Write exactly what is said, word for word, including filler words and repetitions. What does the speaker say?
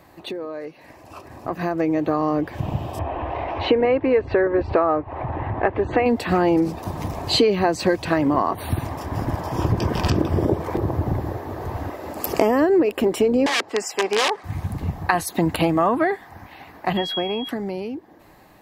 Joy of having a dog. She may be a service dog. At the same time, she has her time off. And we continue with this video. Aspen came over and is waiting for me